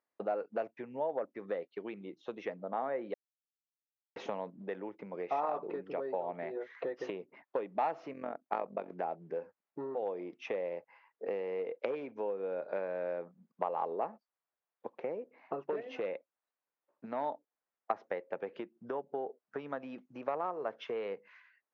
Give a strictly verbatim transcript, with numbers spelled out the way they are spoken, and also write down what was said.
dal, dal più nuovo al più vecchio, quindi sto dicendo Naoya sono dell'ultimo che è uscito, ah, okay, in Giappone, okay, okay. Sì. Poi Basim al-Baghdad, mm. poi c'è eh, Eivor eh, Valhalla, ok? Al poi c'è no aspetta, perché dopo prima di, di Valhalla c'è